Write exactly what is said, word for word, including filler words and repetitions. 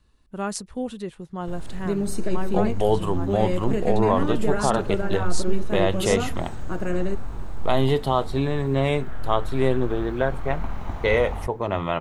But I supported it with my left hand. My right Bodrum, Bodrum oralarda çok hareketli veya Çeşme. Bence tatilini ne tatil yerini belirlerken şeye çok önem ver.